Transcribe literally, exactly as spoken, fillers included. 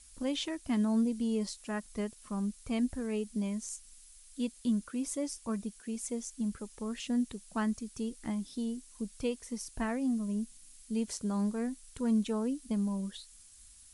Pleasure can only be extracted from temperateness. It increases or decreases in proportion to quantity, and he who takes sparingly lives longer to enjoy the most.